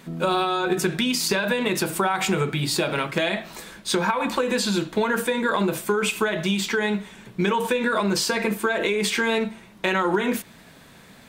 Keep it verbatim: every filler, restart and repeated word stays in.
uh, it's a B seven, it's a fraction of a B seven, okay? So how we play this is a pointer finger on the first fret D string, middle finger on the second fret A string, and our ring